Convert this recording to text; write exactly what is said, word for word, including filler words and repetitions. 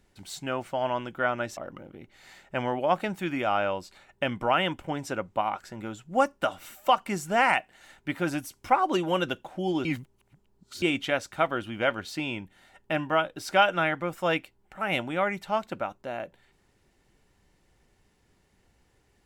some snow falling on the ground. Nice art movie. And we're walking through the aisles, and Brian points at a box and goes, "What the fuck is that?" Because it's probably one of the coolest V H S covers we've ever seen. And Bri- Scott and I are both like, "Brian, we already talked about that."